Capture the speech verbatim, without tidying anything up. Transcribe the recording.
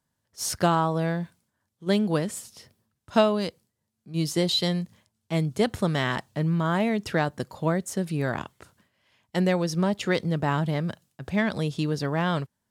scholar, linguist, poet, musician, and diplomat admired throughout the courts of Europe. And there was much written about him. Apparently, he was around